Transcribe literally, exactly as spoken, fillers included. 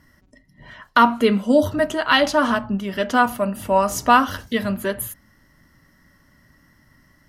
Ab dem Hochmittelalter hatten die Ritter von Forsbach ihren Sitz